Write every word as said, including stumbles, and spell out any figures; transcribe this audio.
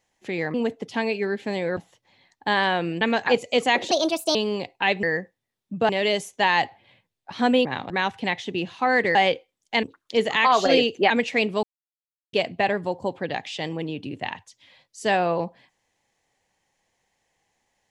for your with the tongue at your roof and the earth. Um, I'm a, it's it's actually interesting. I've but noticed that humming mouth, mouth can actually be harder, but and is actually Always, yeah. I'm a trained vocal get better vocal production when you do that. So